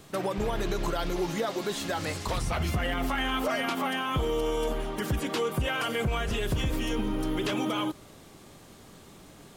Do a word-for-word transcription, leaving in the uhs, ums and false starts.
No one no one be kura me wo via go be shida me cause I be fire fire fire fire oh you fit go tia me ho age e fie fie me dem ba